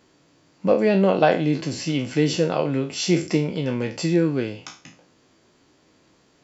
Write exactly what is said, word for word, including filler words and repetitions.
but we are not likely to see inflation outlook shifting in a material way